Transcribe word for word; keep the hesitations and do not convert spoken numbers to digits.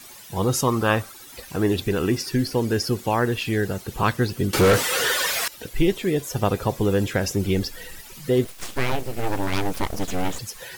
on a Sunday. I mean, there's been at least two Sundays so far this year that the Packers have been poor. The Patriots have had a couple of interesting games. They've